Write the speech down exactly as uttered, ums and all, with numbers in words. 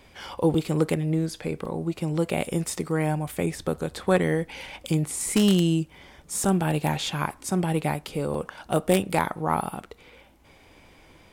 or we can look at a newspaper, or we can look at Instagram or Facebook or Twitter and see somebody got shot, somebody got killed, a bank got robbed.